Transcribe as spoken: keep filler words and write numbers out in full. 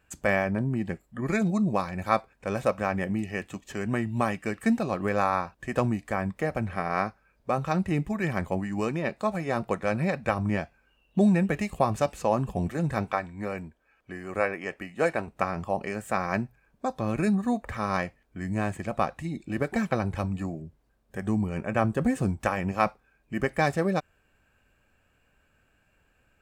สแปร์นั้นมีแต่เรื่องวุ่นวายนะครับแต่ละสัปดาห์เนี่ยมีเหตุฉุกเฉินใหม่ๆเกิดขึ้นตลอดเวลาที่ต้องมีการแก้ปัญหาบางครั้งทีมผู้บริหารของ WeWork เนี่ยก็พยายามกดดันให้อดัมเนี่ยมุ่งเน้นไปที่ความซับซ้อนของเรื่องทางการเงินหรือรายละเอียดปลีกย่อยต่างๆของเอกสารมากกว่าเรื่องรูปถ่ายหรืองานศิลปะที่รีเบคก้ากำลังทำอยู่แต่ดูเหมือนอดัมจะไม่สนใจนะครับรีเบคก้าใช้เวลา